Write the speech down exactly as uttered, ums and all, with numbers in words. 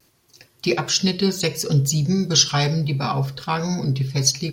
Die Abschnitte sechs und sieben beschreiben die Beauftragung und die Festlegung